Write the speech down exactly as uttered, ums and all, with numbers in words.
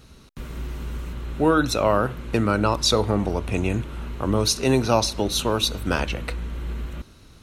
Words are, in my not-so-humble opinion, our most inexhaustible source of magic.